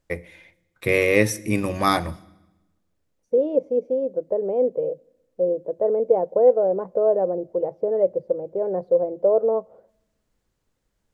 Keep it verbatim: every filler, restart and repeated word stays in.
que es inhumano. Sí, sí, sí, totalmente. Eh, totalmente de acuerdo. Además, toda la manipulación a la que sometieron a sus entornos